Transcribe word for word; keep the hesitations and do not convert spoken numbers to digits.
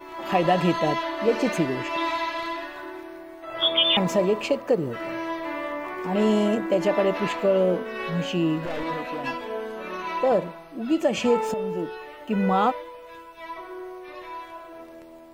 फायदा घेतात याचीच ही गोष्ट. माणसा एक शेतकरी होता आणि त्याच्याकडे पुष्कळ म्हशी गाई होत्या. तर उगीच अशी एक समजूत की माग